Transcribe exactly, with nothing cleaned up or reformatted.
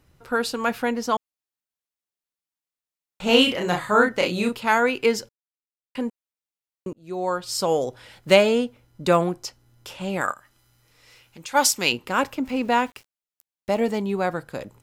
person, my friend, is all hate, and the hurt that you carry is your soul. They don't care. And trust me, God can pay back better than you ever could.